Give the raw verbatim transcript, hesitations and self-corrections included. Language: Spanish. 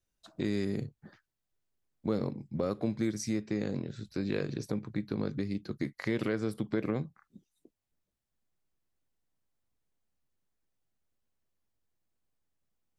Eh, bueno, va a cumplir siete años, usted ya, ya está un poquito más viejito. ¿Qué, qué raza es tu perro?